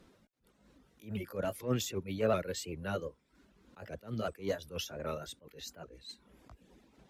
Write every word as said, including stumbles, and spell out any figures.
y mi corazón se humillaba resignado, acatando aquellas dos sagradas potestades.